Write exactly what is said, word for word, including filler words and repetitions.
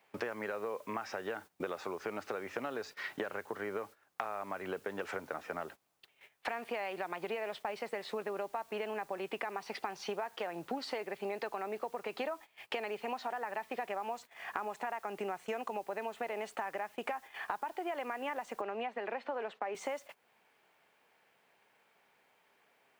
ha mirado más allá de las soluciones tradicionales y ha recurrido a Marine Le Pen y al Frente Nacional. Francia y la mayoría de los países del sur de Europa piden una política más expansiva que impulse el crecimiento económico, porque quiero que analicemos ahora la gráfica que vamos a mostrar a continuación. Como podemos ver en esta gráfica, aparte de Alemania, las economías del resto de los países